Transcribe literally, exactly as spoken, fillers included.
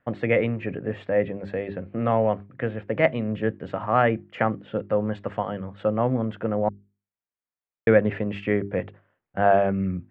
wants to get injured at this stage in the season. No one. Because if they get injured, there's a high chance that they'll miss the final. So no one's going to want to do anything stupid. Um,